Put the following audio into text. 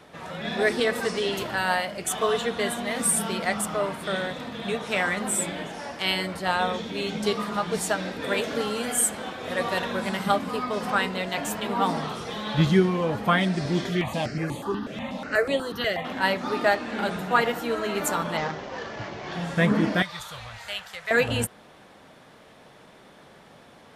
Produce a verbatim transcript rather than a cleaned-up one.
We're here for the uh, exposure business, the expo for new parents, and uh, we did come up with some great leads that are going. We're going to help people find their next new home. Did you find the booth leads are useful? I really did. I we got uh, quite a few leads on there. Thank you. Thank you so much. Thank you. Very easy.